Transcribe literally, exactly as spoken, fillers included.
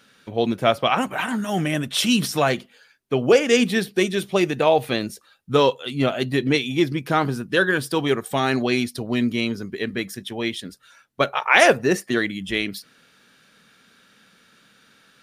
holding the top spot. I don't, I don't know, man. The Chiefs, like the way they just they just play the Dolphins, though, you know, it, it, may, it gives me confidence that they're going to still be able to find ways to win games in, in big situations. But I have this theory to you, James.